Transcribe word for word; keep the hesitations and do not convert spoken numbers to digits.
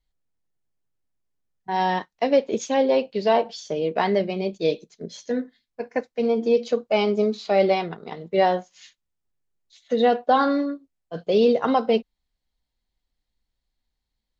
Ee, evet, İtalya güzel bir şehir. Ben de Venedik'e gitmiştim. Fakat Venedik'i çok beğendiğimi söyleyemem. Yani biraz sıradan da değil ama